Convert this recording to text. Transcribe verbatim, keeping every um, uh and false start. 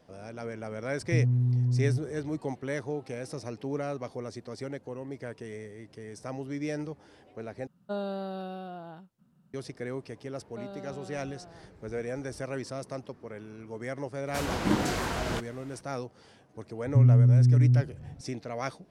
La, la verdad es que sí es, es muy complejo que a estas alturas, bajo la situación económica que, que estamos viviendo, pues la gente... Uh... Yo sí creo que aquí las políticas sociales pues deberían de ser revisadas tanto por el gobierno federal como por el gobierno del estado, porque bueno, la verdad es que ahorita sin trabajo